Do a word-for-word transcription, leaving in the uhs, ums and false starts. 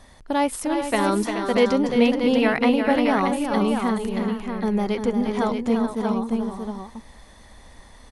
But I soon found that it didn't make me or anybody else any happier, and that it didn't help things at all.